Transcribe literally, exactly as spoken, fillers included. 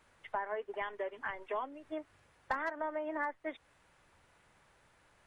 کشورهای دیگه هم داریم انجام میدیم. برنامه این هستش